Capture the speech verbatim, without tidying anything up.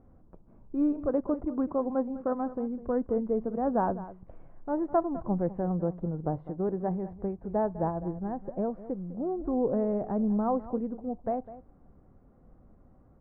e poder contribuir com algumas informações importantes aí sobre as aves. Nós estávamos conversando aqui nos bastidores a respeito das aves, né? É o segundo é, animal escolhido como pet